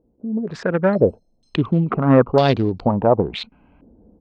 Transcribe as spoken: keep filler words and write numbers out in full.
Who am I to set about it? To whom can I apply to appoint others?